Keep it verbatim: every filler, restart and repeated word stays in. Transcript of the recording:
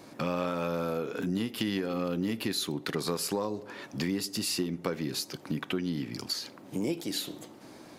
Некий, некий суд разослал двести семь повесток, никто не явился. Некий суд?